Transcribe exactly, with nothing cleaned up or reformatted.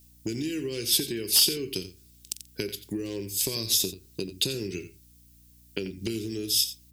The nearby city of Ceuta had grown faster than Tanger, and business